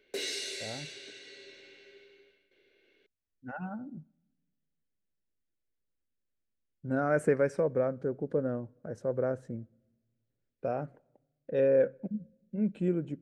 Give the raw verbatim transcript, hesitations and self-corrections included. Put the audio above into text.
Tá? Não, não, essa aí vai sobrar, não preocupa não. Vai sobrar sim, tá? É um, um quilo de